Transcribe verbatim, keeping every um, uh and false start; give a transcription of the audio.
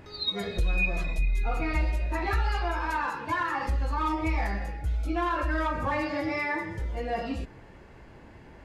Okay? Have y'all ever, uh, guys with the long hair, you know how the girls braid their hair and the, you